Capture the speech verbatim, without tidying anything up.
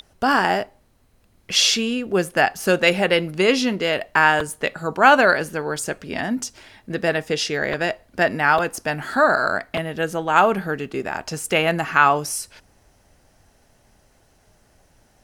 But she was that, so they had envisioned it as that her brother as the recipient, the beneficiary of it, but now it's been her, and it has allowed her to do that, to stay in the house.